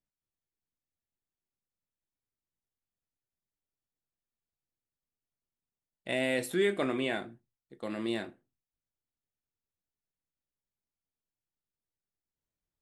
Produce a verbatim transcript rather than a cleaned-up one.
Eh, estudio economía, economía.